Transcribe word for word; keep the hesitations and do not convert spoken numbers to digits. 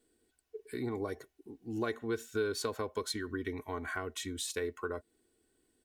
you know, like like with the self-help books you're reading on how to stay productive,